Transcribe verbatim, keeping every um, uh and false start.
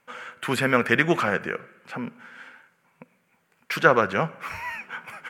두세 명 데리고 가야 돼요. 참 추잡하죠?